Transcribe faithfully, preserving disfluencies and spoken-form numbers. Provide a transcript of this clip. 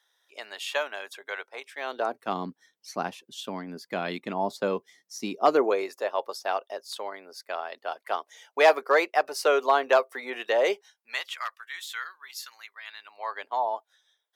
in the show notes or go to patreon.com slash soaring the sky. You can also see other ways to help us out at soaring the sky dot com. We have a great episode lined up for you today. Mitch, our producer, recently ran into Morgan Hall.